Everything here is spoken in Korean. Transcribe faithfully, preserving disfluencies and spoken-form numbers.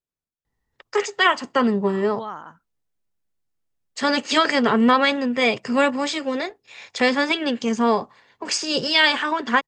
똑같이 따라잡다는 거예요. 우와. 저는 기억에도 안 남아있는데, 그걸 보시고는 저희 선생님께서 혹시 이 아이 학원 다